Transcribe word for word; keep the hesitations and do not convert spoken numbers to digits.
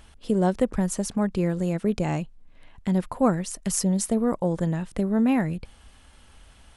He loved the princess more dearly every day, and of course, as soon as they were old enough, they were married.